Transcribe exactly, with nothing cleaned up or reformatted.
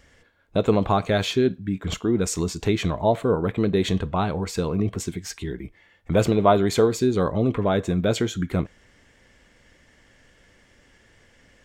Nothing on the podcast should be construed as solicitation or offer or recommendation to buy or sell any specific security. Investment advisory services are only provided to investors who become